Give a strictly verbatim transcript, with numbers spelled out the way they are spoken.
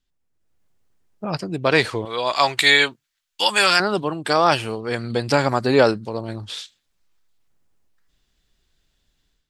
Bastante parejo, a- aunque vos me vas ganando por un caballo, en ventaja material, por lo menos.